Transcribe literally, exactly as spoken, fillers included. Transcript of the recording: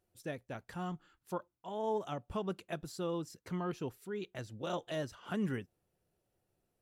substack dot com for all our public episodes, commercial free, as well as hundreds